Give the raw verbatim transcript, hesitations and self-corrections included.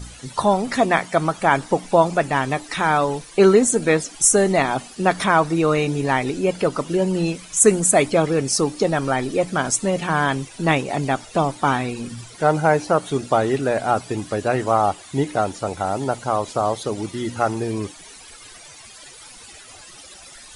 ของคณะกรรมการปกป้องบรรดานักข่าว Elizabeth Sernath นักข่าว วี โอ เอ มีรายละเอียดเกี่ยวกับเรื่องนี้ซึ่งใส่เจริญสุขจะนำรายละเอียดมาเสนอทานในอันดับต่อไปการหายทราบสูญไปและอาจเป็นไปได้ว่ามีการสังหารนักข่าวสาวซาอุดีท่านหนึ่ง